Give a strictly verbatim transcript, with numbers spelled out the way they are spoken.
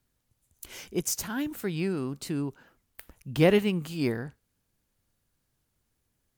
It's time for you to get it in gear